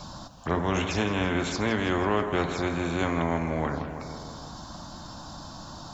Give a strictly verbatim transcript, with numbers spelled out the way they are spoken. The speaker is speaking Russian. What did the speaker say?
пробуждение весны в европе от средиземного моря